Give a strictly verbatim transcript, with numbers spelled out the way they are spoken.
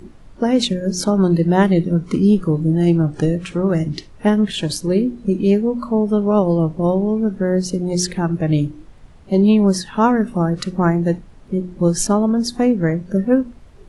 Pleasure someone demanded of the eagle the name of the truant. Anxiously, the eagle called the roll of all the birds in his company, and he was horrified to find that it was Solomon's favorite, the hoop.